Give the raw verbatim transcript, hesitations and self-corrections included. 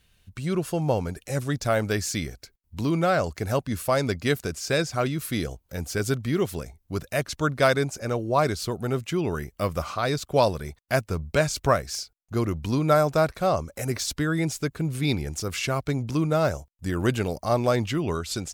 beautiful moment every time they see it. Blue Nile can help you find the gift that says how you feel and says it beautifully, with expert guidance and a wide assortment of jewelry of the highest quality at the best price. Go to Blue Nile dot com and experience the convenience of shopping Blue Nile, the original online jeweler since